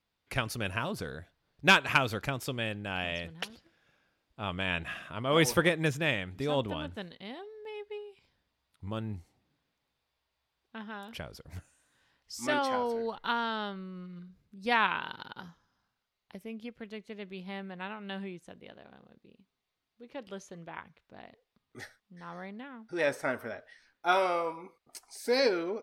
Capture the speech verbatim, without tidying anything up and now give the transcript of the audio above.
Councilman Hauser. Not Hauser, Councilman... Uh, Councilman Hauser? Oh, man. I'm always oh. forgetting his name. The Something old one. With an M, maybe? Mun... Uh-huh. Chauser. So, um, yeah. I think you predicted it'd be him, and I don't know who you said the other one would be. We could listen back, but not right now. Who has time for that? Um, so,